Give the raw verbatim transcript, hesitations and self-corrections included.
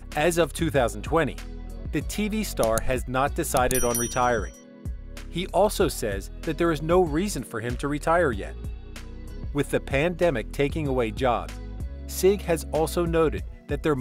As of two thousand twenty, the T V star has not decided on retiring. He also says that there is no reason for him to retire yet. With the pandemic taking away jobs, Sig has also noted that there